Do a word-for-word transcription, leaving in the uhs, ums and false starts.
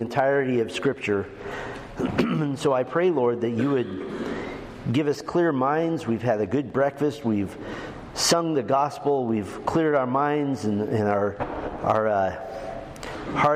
entirety of Scripture. And so I pray, Lord, that you would give us clear minds. We've had a good breakfast. We've sung the gospel. We've cleared our minds and, and our our uh, hearts.